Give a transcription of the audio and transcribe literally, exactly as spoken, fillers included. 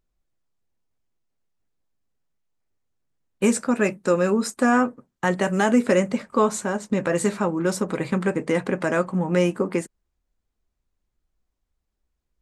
Es correcto, me gusta alternar diferentes cosas. Me parece fabuloso, por ejemplo, que te hayas preparado como médico, que